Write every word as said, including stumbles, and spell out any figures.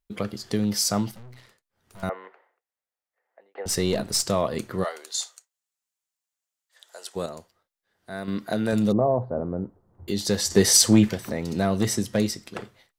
look like it's doing something. Um, and you can see at the start it grows as well. Um, and then the last element is just this sweeper thing. Now this is basically